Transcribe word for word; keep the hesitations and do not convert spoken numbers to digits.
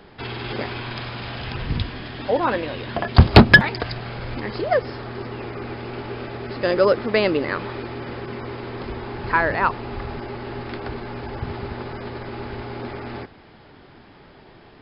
Here. Hold on, Amelia. Alright. There she is. She's going to go look for Bambi now. Tired out.